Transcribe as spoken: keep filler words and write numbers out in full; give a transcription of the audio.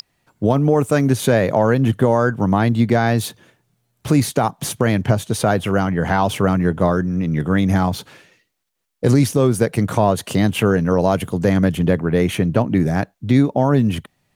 One more thing to say, Orange Guard, remind you guys, please stop spraying pesticides around your house, around your garden, in your greenhouse. At least those that can cause cancer and neurological damage and degradation. Don't do that. Do Orange